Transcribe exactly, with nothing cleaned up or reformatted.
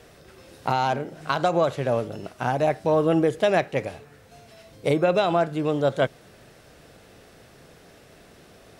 আর আধা পাওয়া সেটা ওজন, আর এক পাওয়া ওজন বেচতাম এক টাকা। এইভাবে আমার জীবনযাত্রা।